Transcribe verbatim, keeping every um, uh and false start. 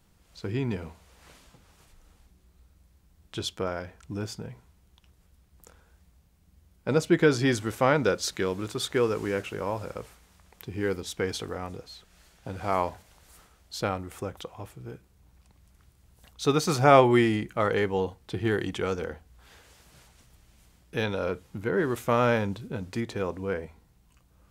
So he knew, just by listening. And that's because he's refined that skill, but it's a skill that we actually all have, to hear the space around us and how sound reflects off of it. So this is how we are able to hear each other in a very refined and detailed way.